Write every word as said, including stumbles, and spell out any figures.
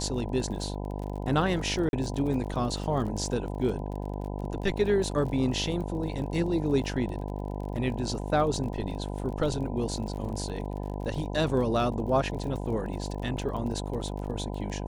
silly business, and I am sure it is doing the cause harm instead of good. But the picketers are being shamefully and illegally treated, and it is a thousand pities, for President Wilson's own sake, that he ever allowed the Washington authorities to enter on this course of persecution.